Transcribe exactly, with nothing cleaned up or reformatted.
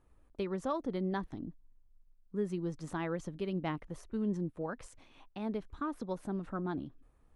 They resulted in nothing. Lizzie was desirous of getting back the spoons and forks, and if possible some of her money.